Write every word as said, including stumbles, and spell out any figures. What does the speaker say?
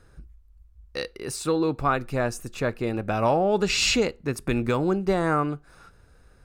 a solo podcast to check in about all the shit that's been going down